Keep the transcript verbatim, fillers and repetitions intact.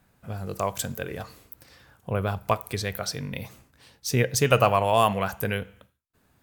vähän tota oksentelin ja oli vähän pakki sekaisin, niin sillä tavalla on aamu lähtenyt